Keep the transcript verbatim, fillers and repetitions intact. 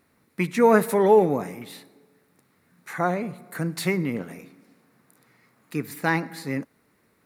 Be joyful always. Pray continually. Give thanks in